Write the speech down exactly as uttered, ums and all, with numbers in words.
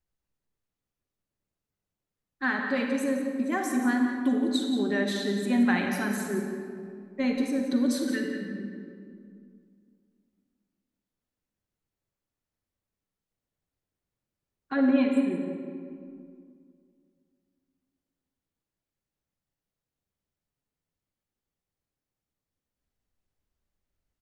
啊，对，就是比较喜欢独处的时间吧，也算是。对，就是独处的时间。啊，你也是。